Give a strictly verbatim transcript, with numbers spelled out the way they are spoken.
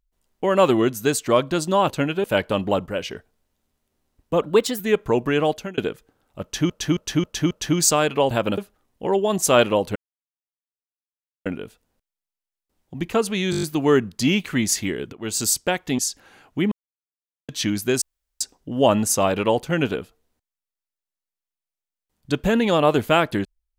Or in other words, this drug does not turn its effect on blood pressure. But which is the appropriate alternative? A two, two, two, two, two-sided alternative or a one-sided alternative? Well, because we use the word decrease here that we're suspecting, we must choose this one-sided alternative. Depending on other factors,